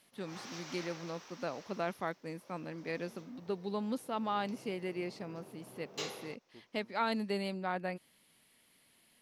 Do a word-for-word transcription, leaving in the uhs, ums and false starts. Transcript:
Tutuyormuş gibi geliyor bu noktada. O kadar farklı insanların bir arası. Bu da bulaması ama aynı şeyleri yaşaması, hissetmesi. Hep aynı deneyimlerden